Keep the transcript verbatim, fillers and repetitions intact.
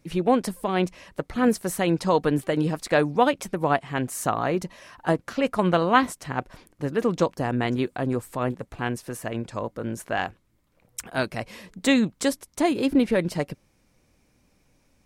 If you want to find the plans for Saint Albans, then you have to go right to the right-hand side, uh, click on the last tab, the little drop-down menu, and you'll find the plans for Saint Albans there. OK, do just take, even if you only take a